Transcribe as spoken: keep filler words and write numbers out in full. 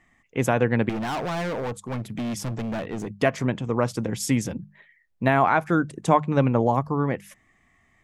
is either going to be an outlier or it's going to be something that is a detriment to the rest of their season. Now, after talking to them in the locker room, it